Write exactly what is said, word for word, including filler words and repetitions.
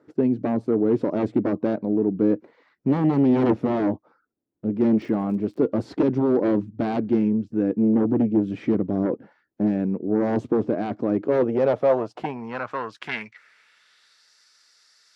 things bounce their way, so I'll ask you about that in a little bit. And then in the N F L, again, Sean, just a, a schedule of bad games that nobody gives a shit about, and we're all supposed to act like, oh, the N F L is king, the N F L is king.